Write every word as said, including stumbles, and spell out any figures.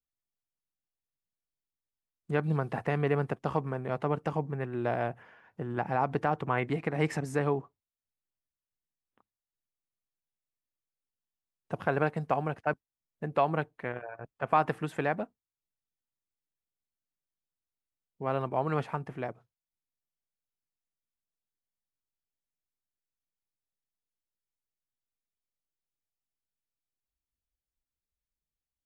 يا ابني ما انت هتعمل ايه؟ ما انت بتاخد من، يعتبر تاخد من ال... الالعاب بتاعته، ما هيبيع كده هيكسب ازاي هو؟ طب خلي بالك انت عمرك، طب انت عمرك آه، دفعت فلوس في لعبة؟ ولا انا بعمري ما شحنت في لعبة.